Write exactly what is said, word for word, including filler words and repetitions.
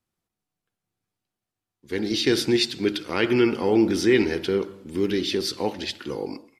Wenn ich es nicht mit eigenen Augen gesehen hätte, würde ich es auch nicht glauben.